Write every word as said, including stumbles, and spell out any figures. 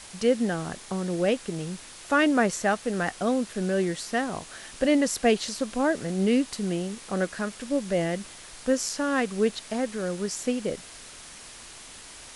did not, on awakening, find myself in my own familiar cell, but in a spacious apartment, new to me, on a comfortable bed, beside which Edra was seated.